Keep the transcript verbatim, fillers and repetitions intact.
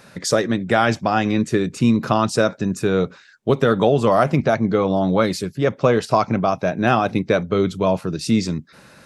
excitement, guys buying into the team concept, into what their goals are, I think that can go a long way. So if you have players talking about that now, I think that bodes well for the season.